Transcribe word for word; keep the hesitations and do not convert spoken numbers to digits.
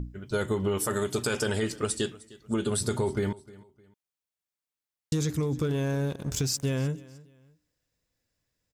Kdyby to jako byl fakt jako to, to je ten hit, prostě kvůli tomu si to koupím. Řeknu úplně přesně.